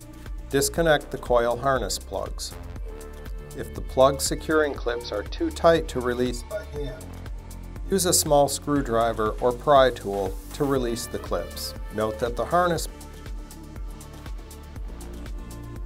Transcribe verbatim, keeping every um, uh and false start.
Disconnect the coil harness plugs. If the plug securing clips are too tight to release by hand, use a small screwdriver or pry tool to release the clips. Note that the harness